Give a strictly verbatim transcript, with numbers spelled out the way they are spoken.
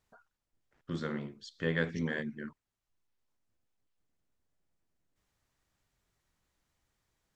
Scusami, spiegati meglio.